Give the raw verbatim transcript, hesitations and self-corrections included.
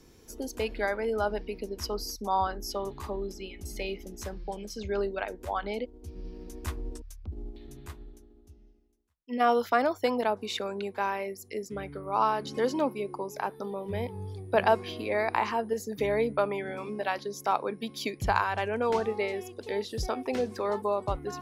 This bakery, I really love it because it's so small and so cozy and safe and simple, and this is really what I wanted. Now the final thing that I'll be showing you guys is my garage. There's no vehicles at the moment, but up here I have this very bummy room that I just thought would be cute to add. I don't know what it is, but there's just something adorable about this